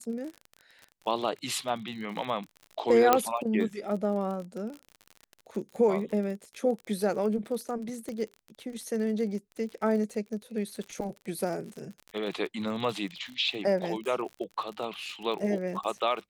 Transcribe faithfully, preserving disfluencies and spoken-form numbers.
ismi? Vallahi ismen bilmiyorum ama koyları Beyaz falan kumlu gezdik. bir ada vardı. Ku- Koy, Vallahi. evet, çok güzel. Olimpos'tan biz de iki üç sene önce gittik. Aynı tekne turuysa çok güzeldi. Evet, evet inanılmaz iyiydi. Çünkü şey Evet, koylar o kadar, sular o evet. kadar